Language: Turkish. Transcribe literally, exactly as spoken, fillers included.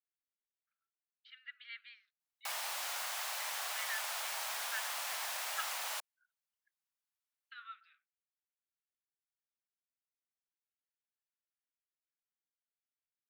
Şimdi bile biz Tamam canım.